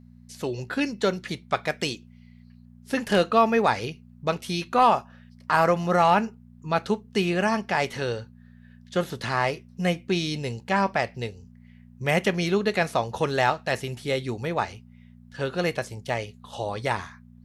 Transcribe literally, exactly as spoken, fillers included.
สูงขึ้นจนผิดปกติซึ่งเธอก็ไม่ไหวบางทีก็อารมณ์ร้อนมาทุบตีร่างกายเธอจนสุดท้ายในปีหนึ่งเก้าแปดหนึ่งแม้จะมีลูกด้วยกันสองคนแล้วแต่ซินเทียอยู่ไม่ไหวเธอก็เลยตัดสินใจขอหย่า